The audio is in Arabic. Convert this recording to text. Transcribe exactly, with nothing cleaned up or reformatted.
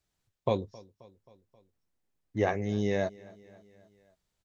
خالص. يعني